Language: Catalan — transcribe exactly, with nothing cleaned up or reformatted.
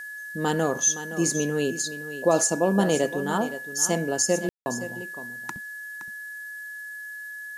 menors, disminuïts, qualsevol manera tonal sembla ser-li còmoda.